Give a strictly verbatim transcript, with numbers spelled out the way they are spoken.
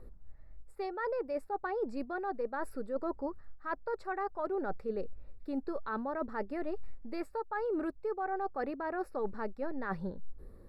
ସେମାନେ ଦେଶ ପାଇଁ ଜୀବନ ଦେବା ସୁଯୋଗକୁ ହାତଛଡ଼ା କରୁନଥିଲେ, କିନ୍ତୁ ଆମର ଭାଗ୍ୟରେ ଦେଶ ପାଇଁ ମୃତ୍ୟୁବରଣ କରିବାର ସୌଭାଗ୍ୟ ନାହିଁ ।